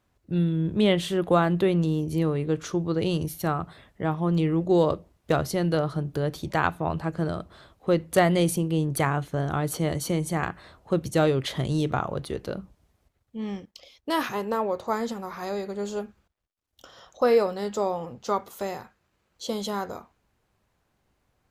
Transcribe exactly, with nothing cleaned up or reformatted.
嗯，面试官对你已经有一个初步的印象，然后你如果表现得很得体大方，他可能会在内心给你加分，而且线下会比较有诚意吧，我觉得。嗯，那还那我突然想到还有一个就是会有那种 job fair 线下的。